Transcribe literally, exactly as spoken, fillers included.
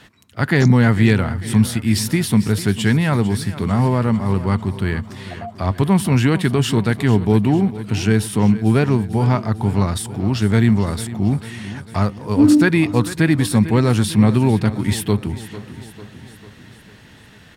Aká je moja viera? Som si istý, som presvedčený, alebo si to nahováram, alebo ako to je? A potom som v živote došiel do takého bodu, že som uveril v Boha ako v lásku, že verím v lásku. A odvtedy, odvtedy by som povedal, že som nadobudol takú istotu.